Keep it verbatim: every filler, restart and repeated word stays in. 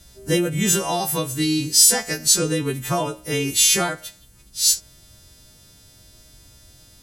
they would use it off of the second, so they would call it a sharp